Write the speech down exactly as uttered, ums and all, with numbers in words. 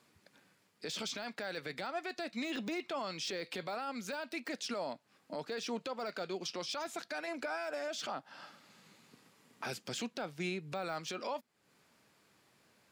יש לך שניים כאלה, וגם הבאת את ניר ביטון, שכבלם זה הטיקט שלו, אוקיי? שהוא טוב על הכדור, שלושה שחקנים כאלה יש לך. אז פשוט תביא בלם של אופ.